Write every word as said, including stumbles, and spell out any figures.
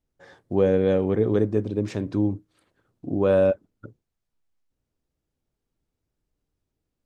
وريد ديد ريديمشن اتنين و